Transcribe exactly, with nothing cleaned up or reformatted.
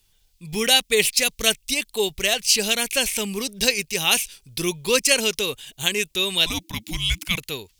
बुडापेस्टच्या प्रत्येक कोपऱ्यात शहराचा समृद्ध इतिहास दृग्गोचर होतो आणि तो मला प्रफुल्लित करतो.